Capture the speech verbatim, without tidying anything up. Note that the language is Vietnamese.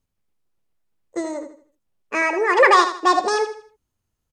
Ừ. À, đúng rồi, nếu mà về về Việt Nam